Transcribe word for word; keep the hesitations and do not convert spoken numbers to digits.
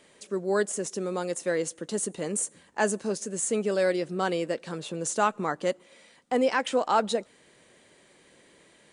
reward system among its various participants, as opposed to the singularity of money that comes from the stock market, and the actual object